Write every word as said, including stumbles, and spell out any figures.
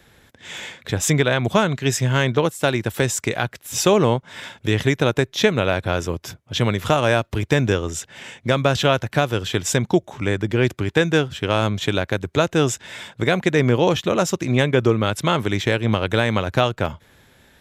כשהסינגל היה מוכן, קריסי היינד לא רצתה להתאפס כאקט סולו, והחליטה לתת שם ללהקה הזאת. השם הנבחר היה Pretenders, גם בהשראת הקאבר של סם קוק ל-The Great Pretender, שירם של להקת The Platters, וגם כדי מראש לא לעשות עניין גדול מעצמם ולהישאר עם הרגליים על הקרקע.